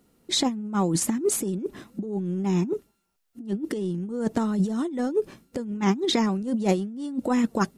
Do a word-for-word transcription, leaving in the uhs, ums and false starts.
sang màu xám xỉn, buồn nản. Những kỳ mưa to gió lớn, từng mảng rào như vậy nghiêng qua quặt